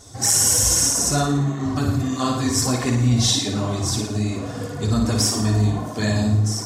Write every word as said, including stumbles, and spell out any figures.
Some, but not, it's like a niche, you know, it's really, you don't have so many bands.